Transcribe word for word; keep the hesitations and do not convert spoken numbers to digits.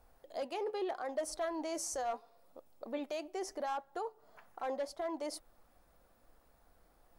Again we'll understand this, uh, we'll take this graph to understand this.